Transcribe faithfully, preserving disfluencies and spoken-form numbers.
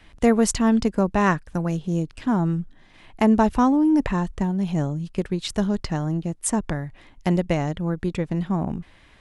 There was time to go back the way he had come, and by following the path down the hill he could reach the hotel and get supper and a bed or be driven home.